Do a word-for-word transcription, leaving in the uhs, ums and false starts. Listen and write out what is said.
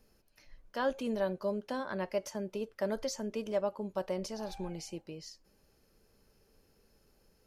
Cal tindre en compte en aquest sentit que no té sentit llevar competències als municipis.